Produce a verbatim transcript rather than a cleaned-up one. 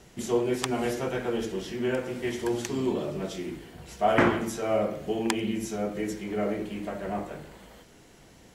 I se odnesi na местата каде што живеат и кај што обстојуваат, значи стари лица, болни лица, детски градинки и така натаму.